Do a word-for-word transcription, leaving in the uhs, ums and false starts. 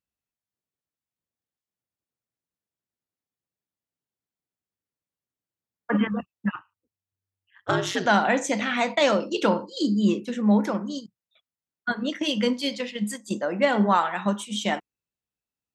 我觉得呃，是的，而且它还带有一种意义，就是某种意义。嗯，你可以根据就是自己的愿望，然后去选